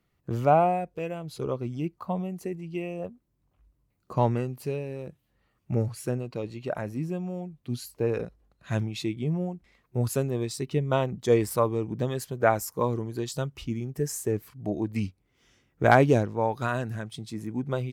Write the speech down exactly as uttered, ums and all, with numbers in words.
و برم سراغ یک کامنت دیگه، کامنت محسن تاجیک عزیزمون، دوست همیشگیمون. محسن نوشته که من جای صابر بودم اسم دستگاه رو میذاشتم پرینت صفر بعدی و اگر واقعا همچین چیزی بود من